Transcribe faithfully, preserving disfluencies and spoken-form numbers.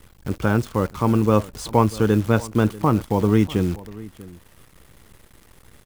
and plans for a Commonwealth-sponsored investment fund for the region.